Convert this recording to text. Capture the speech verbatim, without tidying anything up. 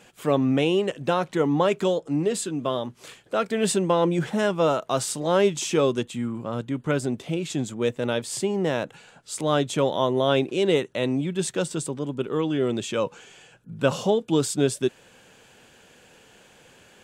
from Maine, Doctor Michael Nissenbaum. Doctor Nissenbaum, you have a, a slideshow that you uh, do presentations with, and I've seen that slideshow online. In it, and you discussed this a little bit earlier in the show, the hopelessness that